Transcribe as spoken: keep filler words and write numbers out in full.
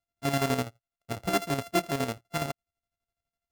And the person speaking